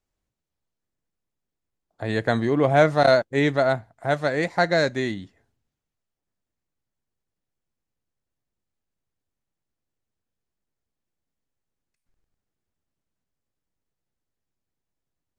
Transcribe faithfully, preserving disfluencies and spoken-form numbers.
هي كان بيقولوا هافا ايه بقى، هافا ايه حاجة دي.